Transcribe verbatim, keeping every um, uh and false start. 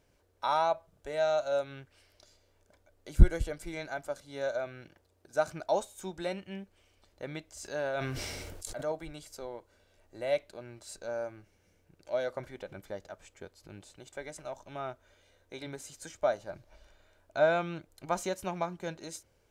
Aber ähm, ich würde euch empfehlen, einfach hier ähm, Sachen auszublenden, damit ähm, Adobe nicht so laggt und ähm, euer Computer dann vielleicht abstürzt. Und nicht vergessen, auch immer regelmäßig zu speichern. Ähm, was ihr jetzt noch machen könnt, ist